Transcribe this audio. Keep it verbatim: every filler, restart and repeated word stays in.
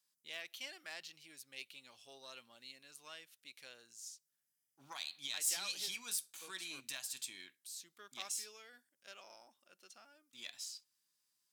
Yeah, I can't imagine he was making a whole lot of money in his life because... Right, yes. I doubt he, he was pretty destitute. Super popular yes. at all at the time? Yes.